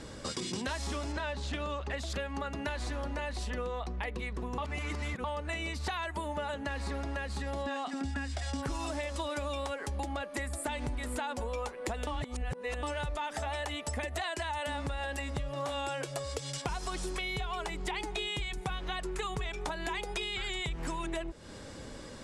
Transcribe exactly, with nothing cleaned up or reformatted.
نشو نشو عشق من نشو نشو اگه بو امیدی رانه ی شهر بو من نشو نشو کوه غرور بومت سنگ صبور کلایی ندل را بخری کجدر من جور بابوش میار جنگی فقط تو می پلنگی کودت